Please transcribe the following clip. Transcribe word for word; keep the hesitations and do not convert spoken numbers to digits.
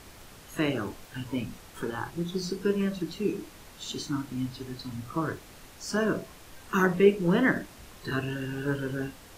fail, I think, for that, which is a good answer too. It's just not the answer that's on the card. So, our big winner, da, da, da, da, da, da,